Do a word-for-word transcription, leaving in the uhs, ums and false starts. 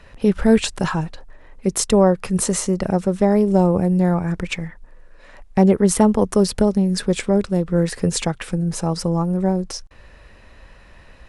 He approached the hut. Its door consisted of a very low and narrow aperture, and it resembled those buildings which road laborers construct for themselves along the roads.